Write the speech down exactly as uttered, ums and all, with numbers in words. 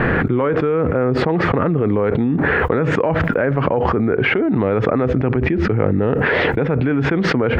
Leute äh, Songs von anderen Leuten und das ist oft einfach auch schön, mal das anders interpretiert zu hören. Ne? Das hat Little Sims zum Beispiel